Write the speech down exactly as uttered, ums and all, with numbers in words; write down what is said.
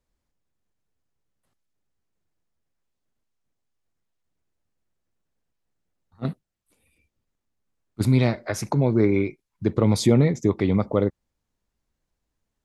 Ajá. Pues mira, así como de, de promociones, digo que yo me acuerdo